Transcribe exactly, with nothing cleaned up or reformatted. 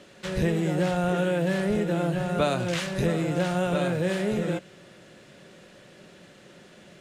Heydar, heydar, bah, heydar, heydar.